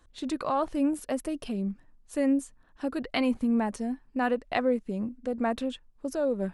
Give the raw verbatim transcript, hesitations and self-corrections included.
She took all things as they came, since how could anything matter now that everything that mattered was over?